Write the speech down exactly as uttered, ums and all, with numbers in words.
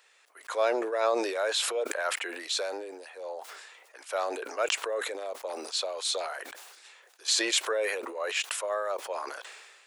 We climbed around the ice foot after descending the hill and found it much broken up on the south side. The sea spray had washed far up on it.